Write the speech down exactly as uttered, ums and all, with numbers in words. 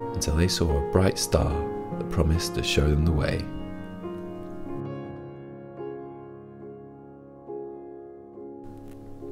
until they saw a bright star that promised to show them the way.